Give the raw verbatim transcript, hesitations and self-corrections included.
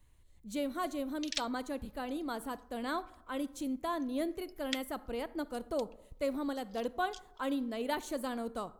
जेव्हा जेव्हा मी कामाच्या ठिकाणी माझा तणाव आणि चिंता नियंत्रित करण्याचा प्रयत्न करतो तेव्हा मला दडपण आणि नैराश्य जाणवतं.